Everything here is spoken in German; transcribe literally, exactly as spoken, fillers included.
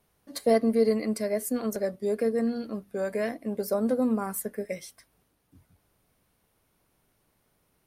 Damit werden wir den Interessen unserer Bürgerinnen und Bürger in besonderem Maße gerecht.